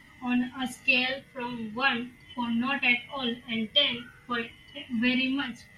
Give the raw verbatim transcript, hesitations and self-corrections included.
On a scale from one for not at all and ten for very much,